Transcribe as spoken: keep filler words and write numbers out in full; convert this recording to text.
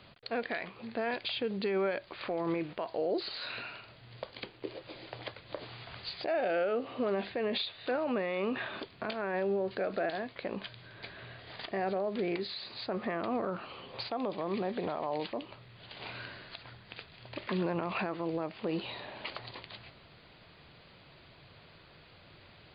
Okay, that should do it for me buttholes. So, when I finish filming, I will go back and add all these somehow, or some of them, maybe not all of them. And then I'll have a lovely